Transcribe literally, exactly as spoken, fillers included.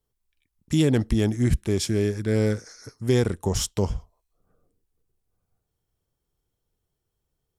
pienempien yhteisöjen verkosto